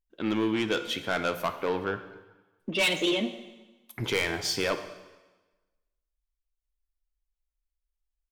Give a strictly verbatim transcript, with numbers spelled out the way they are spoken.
in the movie that she kind of fucked over? Janice Ian? Janice, yep.